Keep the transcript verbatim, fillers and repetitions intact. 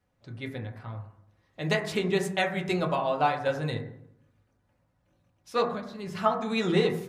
to give an account. And that changes everything about our lives, doesn't it? So the question is, how do we live?